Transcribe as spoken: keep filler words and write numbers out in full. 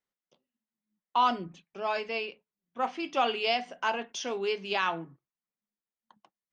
Ond roedd ei broffwydoliaeth ar y trywydd iawn.